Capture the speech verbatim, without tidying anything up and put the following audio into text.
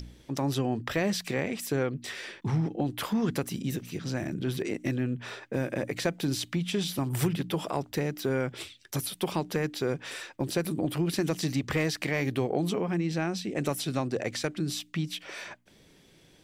dan zo'n prijs krijgt, uh, hoe ontroerd dat die iedere keer zijn. Dus in hun uh, acceptance speeches, dan voel je toch altijd uh, dat ze toch altijd uh, ontzettend ontroerd zijn dat ze die prijs krijgen door onze organisatie en dat ze dan de acceptance speech